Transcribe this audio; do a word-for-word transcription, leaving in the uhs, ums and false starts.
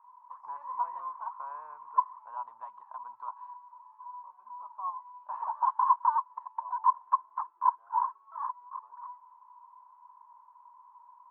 Smile friend. Alors les blagues, abonne-toi. Abonne-toi pas.